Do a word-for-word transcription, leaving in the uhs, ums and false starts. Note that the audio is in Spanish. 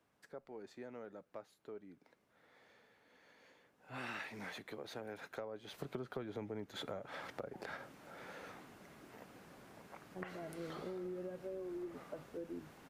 Poesía, novela pastoril. Ay, no sé qué vas a ver. Caballos, porque los caballos son bonitos. Ah, baila. Andale, obvio, la re obvio, pastoril.